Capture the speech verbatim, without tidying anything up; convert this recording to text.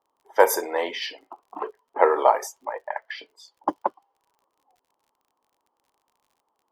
fascination that paralyzed my actions.